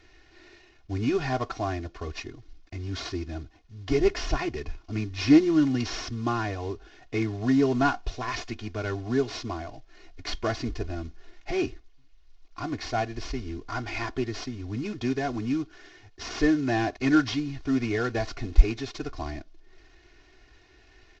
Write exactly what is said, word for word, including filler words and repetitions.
When you have a client approach you and you see them, get excited. I mean, genuinely smile, a real, not plasticky, but a real smile, expressing to them, hey, I'm excited to see you. I'm happy to see you. When you do that, when you send that energy through the air, that's contagious to the client.